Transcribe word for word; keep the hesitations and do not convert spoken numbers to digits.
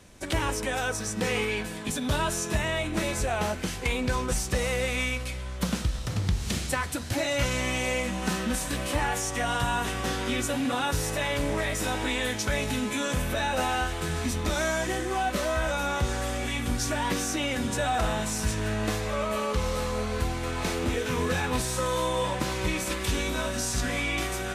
Casca's his name, he's a Mustang wizard, ain't no mistake. Doctor Payne, Mister Casca, he's a Mustang racer, beer drinking good fella. He's burning rubber, leaving tracks in dust. With a rebel soul, he's the king of the street.